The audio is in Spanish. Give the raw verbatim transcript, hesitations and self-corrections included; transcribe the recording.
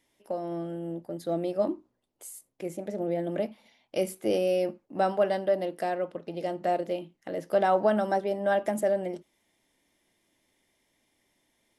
con, con su amigo, s- que siempre se me olvida el nombre, este, van volando en el carro porque llegan tarde a la escuela, o bueno, más bien no alcanzaron el